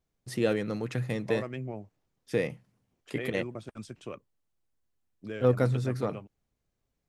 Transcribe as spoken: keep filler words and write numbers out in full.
sigue habiendo mucha gente, Ahora mismo, sí, sí, que cree educación sexual. en Deberían de educación empezar por sexual. lo...